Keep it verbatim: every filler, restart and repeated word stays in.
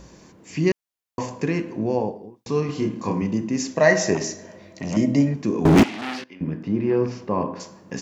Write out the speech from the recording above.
Fear of trade war also hit commodities prices, leading to a weakness in material stocks,